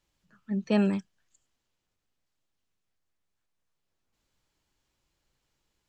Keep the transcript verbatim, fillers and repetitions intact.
¿Me entiendes?